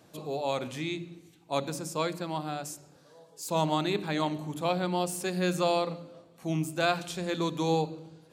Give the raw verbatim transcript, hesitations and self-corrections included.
او آر جی آدرس سایت ما هست. سامانه پیام کوتاه ما سه هزار پانصد و چهل و دو